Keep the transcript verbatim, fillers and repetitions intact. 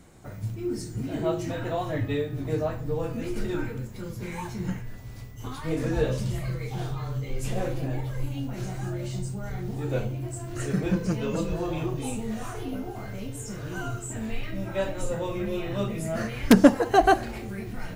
It was really I helped make it on there, dude, because I can go like this too. Can't do this. Do the the woogie woogie woogie. You got another woogie woogie woogie, huh?